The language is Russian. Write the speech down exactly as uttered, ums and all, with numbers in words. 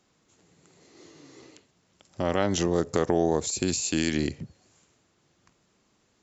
оранжевая корова все серии